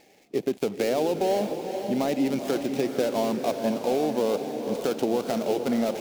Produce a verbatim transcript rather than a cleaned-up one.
If it's available, you might even start to take that arm up and over and start to work on opening up